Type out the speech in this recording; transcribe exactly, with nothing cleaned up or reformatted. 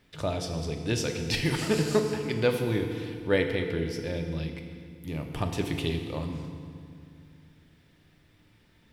class, and I was like, this I can do. I can definitely write papers and like, you know, pontificate on